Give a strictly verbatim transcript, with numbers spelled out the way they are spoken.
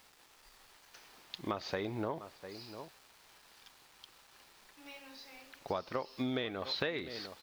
Más seis, ¿no? Más seis, ¿no? Menos seis. cuatro menos seis.